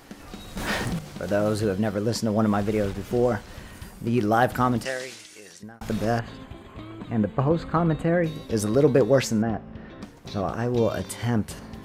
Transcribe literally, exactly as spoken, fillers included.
For those who have never listened to one of my videos before, the live commentary is not the best, and the post commentary is a little bit worse than that. So I will attempt